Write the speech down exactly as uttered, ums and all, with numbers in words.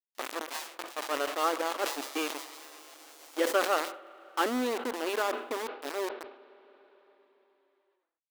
सफलतायाः सिद्धेः यतः अन्येषु नैराश्यं